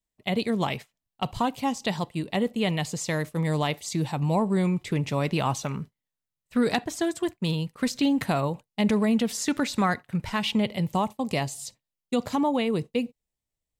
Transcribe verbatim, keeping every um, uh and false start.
Edit Your Life, a podcast to help you edit the unnecessary from your life so you have more room to enjoy the awesome. Through episodes with me, Christine Coe, and a range of super smart, compassionate, and thoughtful guests, you'll come away with big